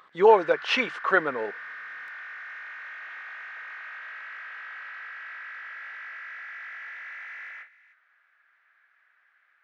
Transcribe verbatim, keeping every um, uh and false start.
You're the chief criminal.